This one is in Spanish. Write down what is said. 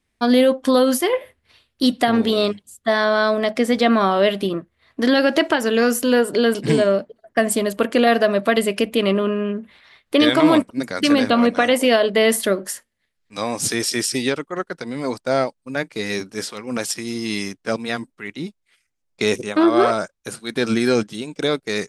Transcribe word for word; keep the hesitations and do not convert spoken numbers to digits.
A Little Closer y también Uy, estaba una que se llamaba Verdín. De luego te paso los, los, los, los- las canciones porque la verdad me parece que tienen un, tienen tienen un como un montón de canciones sentimiento muy buenas. parecido al de The Strokes. No, sí, sí, sí. Yo recuerdo que también me gustaba una que de su álbum así, Tell Me I'm Pretty, que se Ujú. llamaba Sweet Little Jean, creo que